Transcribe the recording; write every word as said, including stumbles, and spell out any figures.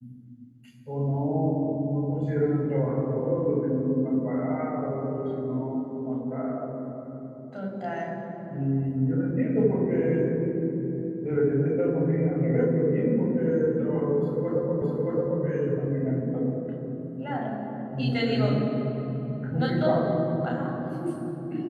o no, no consideran al trabajador, lo tienen muy mal pagado, o si no, lo maltratan. Y yo no entiendo porque debería de estar más bien al revés, pues bien, porque el trabajador se esfuerza porque ellos también ganen plata. Claro. Y te Entonces, digo, es un no todo, ping-pong. ajá.